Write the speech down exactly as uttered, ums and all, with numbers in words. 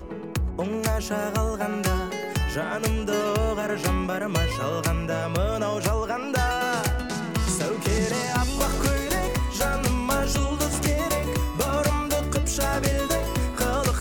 оңаша қалғанда, жанымды оғар жан бар ма жалғанда, мынау жалғанда. Сәукеле аппақ көйлек, жаныма жұлдыз керек, бұрымды қыпша белді